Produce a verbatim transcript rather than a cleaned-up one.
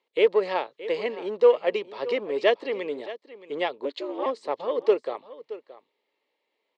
ᱮ ᱵᱚᱭᱦᱟ, ᱛᱮᱦᱮᱧ ᱤᱧ ᱫᱚ ᱟᱹᱰᱤ ᱵᱷᱟᱜᱮ ᱢᱮᱡᱟᱡ ᱨᱮ ᱢᱤᱱᱟᱹᱧᱟ᱾ ᱤᱧᱟᱹᱜ ᱜᱩᱪᱩ ᱦᱚᱸ ᱥᱟᱯᱷᱟ ᱩᱛᱟᱹᱨ ᱠᱟᱢ᱾